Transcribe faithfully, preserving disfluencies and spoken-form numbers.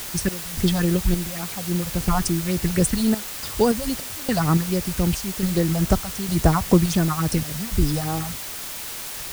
بسبب انفجار لقم بأحد مرتفعات ولاية القصرين، وذلك خلال عملية تمشيط للمنطقة لتعقب جماعات إرهابية.